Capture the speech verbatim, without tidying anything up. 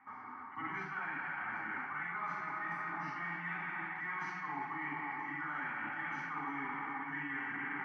побеждает Азия. Проигравших здесь уже нет тем, что вы играете, тем, что вы приехали.